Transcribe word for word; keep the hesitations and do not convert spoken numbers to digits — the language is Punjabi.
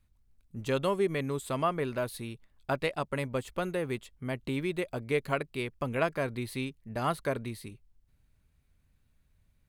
ਜਦੋਂ ਵੀ ਮੈਨੂੰ ਸਮਾਂ ਮਿਲਦਾ ਸੀ ਅਤੇ ਆਪਣੇ ਬਚਪਨ ਦੇ ਵਿੱਚ ਮੈਂ ਟੀ ਵੀ ਦੇ ਅੱਗੇ ਖੜ੍ਹ ਕੇ ਭੰਗੜਾ ਕਰਦੀ ਸੀ, ਡਾਂਸ ਕਰਦੀ ਸੀ।